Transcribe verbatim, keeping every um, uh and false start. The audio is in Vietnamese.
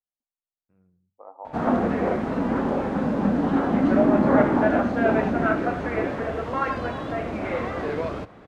Và họ